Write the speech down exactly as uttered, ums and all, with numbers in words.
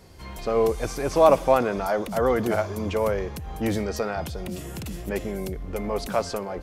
So it's, it's a lot of fun, and I, I really do enjoy using the Synapse and making the most custom like